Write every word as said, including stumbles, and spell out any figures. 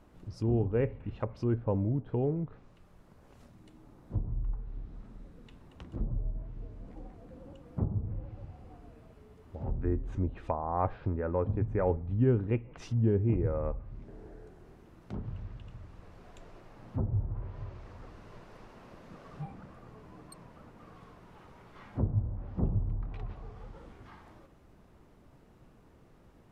so recht. Ich habe so eine Vermutung. Oh, willst du mich verarschen? Der läuft jetzt ja auch direkt hierher.